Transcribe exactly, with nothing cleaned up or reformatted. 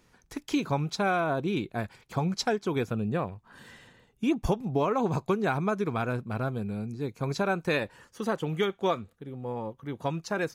특히 검찰이 아, 경찰 쪽에서는요. 이 법 뭐 하려고 바꿨냐 한마디로 말 말하면은 이제 경찰한테 수사 종결권 그리고 뭐 그리고 검찰의